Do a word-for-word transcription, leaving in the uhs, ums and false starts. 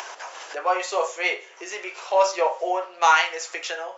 Then why are you so afraid? Is it because your own mind is fictional?